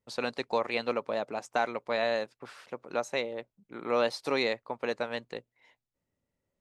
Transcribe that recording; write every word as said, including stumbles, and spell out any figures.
No solamente corriendo lo puede aplastar, lo puede, uf, lo, lo hace, lo destruye completamente.